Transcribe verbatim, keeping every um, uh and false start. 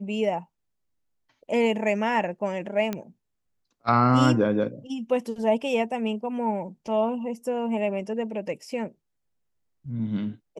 vida. El remar con el remo. Ah, Y, ya, ya, ya. y pues tú sabes que ya también como todos estos elementos de protección. Ujú.